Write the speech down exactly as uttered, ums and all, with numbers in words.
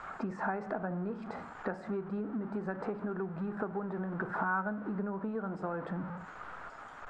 Dies heißt aber nicht, dass wir die mit dieser Technologie verbundenen Gefahren ignorieren sollten.